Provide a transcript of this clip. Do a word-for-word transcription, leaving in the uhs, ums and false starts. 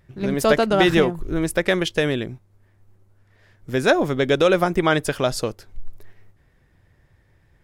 למצוא את הדרכים. בדיוק, זה מסתכם בשתי מילים. וזהו, ובגדול הבנתי מה אני צריך לעשות.